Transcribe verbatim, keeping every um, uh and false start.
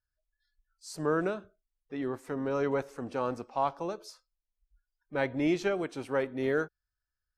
Smyrna, that you were familiar with from John's Apocalypse. Magnesia, which is right near